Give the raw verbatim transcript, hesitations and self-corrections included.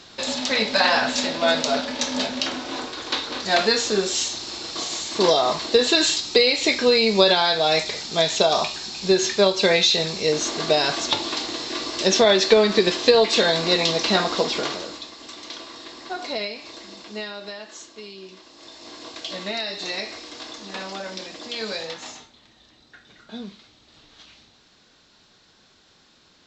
It's pretty fast in my book. Now this is slow. This is basically what I like myself. This filtration is the best as far as going through the filter and getting the chemicals removed. Okay, now that's the, the magic. Now what I'm going to do is... Oh.